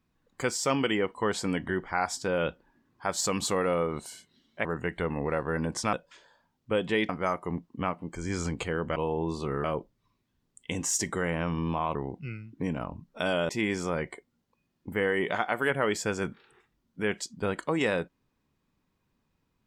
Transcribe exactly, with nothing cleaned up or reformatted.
because somebody, of course, in the group has to have some sort of victim or whatever, and it's not. But Jay Malcolm, Malcolm, because he doesn't care about goals or about Instagram model, mm. you know. Uh, he's like very. I forget how he says it. They're, t- they're like, oh yeah,